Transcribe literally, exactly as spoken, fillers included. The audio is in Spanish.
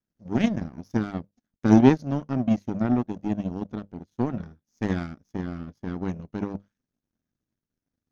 buena. O sea, tal vez no ambicionar lo que tiene otra persona sea, sea, sea bueno, pero